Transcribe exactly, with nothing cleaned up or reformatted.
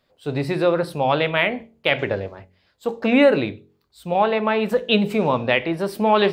So this is our small mi and capital Mi. So clearly small mi is an infimum, that is the smallest